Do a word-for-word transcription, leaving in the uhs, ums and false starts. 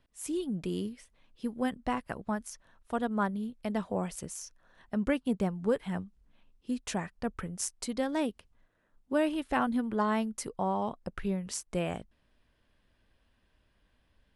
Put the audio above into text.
Seeing this, he went back at once for the money and the horses, and bringing them with him, he tracked the prince to the lake, where he found him lying to all appearance dead.